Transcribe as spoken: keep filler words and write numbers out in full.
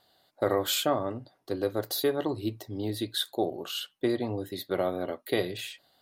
Roshan delivered several hit music scores, pairing with his brother Rakesh.